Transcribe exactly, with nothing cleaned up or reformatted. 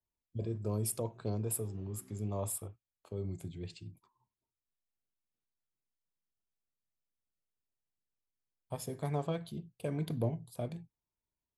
paredões tocando essas músicas e, nossa, foi muito divertido. Passei o carnaval aqui, que é muito bom, sabe?